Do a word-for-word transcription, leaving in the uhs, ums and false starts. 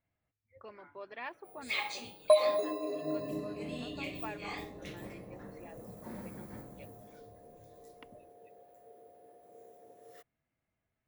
Como podrás suponer, los antipsicóticos no son fármacos normalmente asociados con fenómenos de autismo.